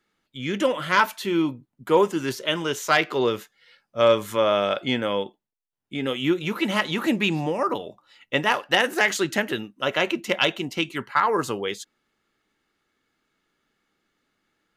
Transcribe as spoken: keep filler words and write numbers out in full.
you don't have to go through this endless cycle of, of, uh, you know, you know, you, you can have, you can be mortal, and that, that's actually tempting. Like I could, ta- I can take your powers away.